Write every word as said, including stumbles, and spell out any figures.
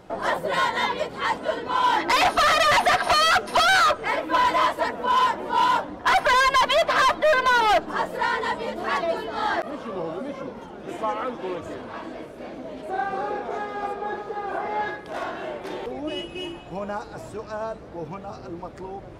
أسرانا بيتحدوا الموت. ارفع راسك فوق فوق. ارفع راسك فوق فوق. أسرانا بيتحدوا الموت. أسرانا بيتحدوا الموت. مشوا هون مشوا. بيطلع عندكم هنا السؤال وهنا المطلوب